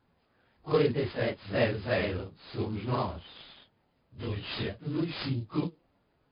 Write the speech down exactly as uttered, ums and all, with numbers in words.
quarenta e sete zero zero somos nós. dois sete dois cinco